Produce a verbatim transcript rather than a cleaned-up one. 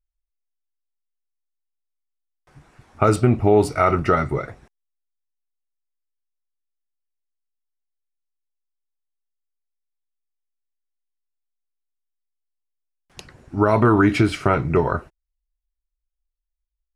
Husband pulls out of driveway. Robber reaches front door.